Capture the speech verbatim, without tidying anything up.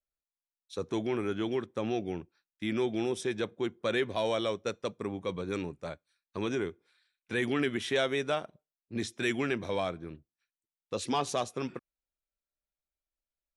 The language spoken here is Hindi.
सतोगुण, रजोगुण, तमोगुण, तीनों गुणों से जब कोई परे भाव वाला होता है तब प्रभु का भजन होता है, समझ रहे हो। त्रैगुण्य विषयावेदा, निस्त्रैगुण्य भवार्जुन, तस्मात् शास्त्रम